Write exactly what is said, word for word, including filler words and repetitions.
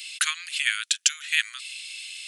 Come here to do him.